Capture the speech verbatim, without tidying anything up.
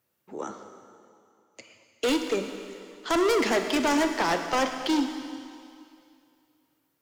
हुआ। एक दिन हमने घर के बाहर कार पार्क की